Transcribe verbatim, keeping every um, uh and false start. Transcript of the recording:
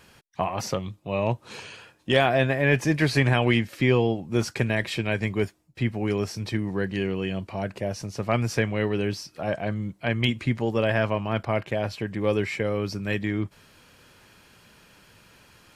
Awesome. Well, yeah, and, and it's interesting how we feel this connection, I think, with people we listen to regularly on podcasts and stuff. I'm the same way, where there's I, I'm I meet people that I have on my podcast or do other shows, and they do